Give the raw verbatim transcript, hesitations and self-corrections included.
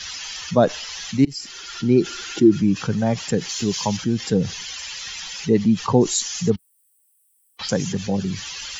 but this need to be connected to a computer that decodes the outside the body.